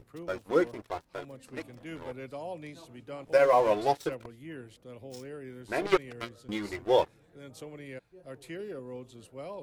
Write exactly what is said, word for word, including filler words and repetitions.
those working class how much we can do, but it all needs to be done. There are a lot of several years. That whole area. There's many so many areas. Newly what? And so many uh, arterial roads as well.